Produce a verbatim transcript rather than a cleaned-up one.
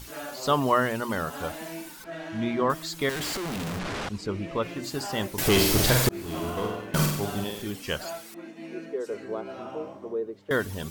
somewhere in America. New York scares Salim, and so he clutches his sample case protectively, holding it to his chest. He's scared of black people the way they stared at him